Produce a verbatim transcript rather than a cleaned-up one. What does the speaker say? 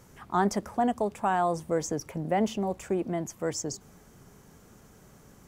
On to clinical trials versus conventional treatments versus